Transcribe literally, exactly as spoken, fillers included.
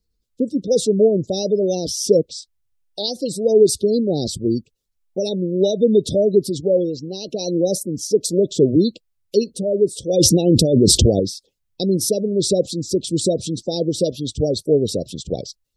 fifty plus or more in five of the last six. Off his lowest game last week, but I'm loving the targets as well. He has not gotten less than six looks a week. Eight targets twice, nine targets twice. I mean, seven receptions, six receptions, five receptions twice, four receptions twice.